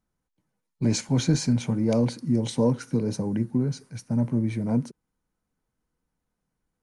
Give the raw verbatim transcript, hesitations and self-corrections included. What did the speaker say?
Les fosses sensorials i els solcs de les aurícules estan aprovisionats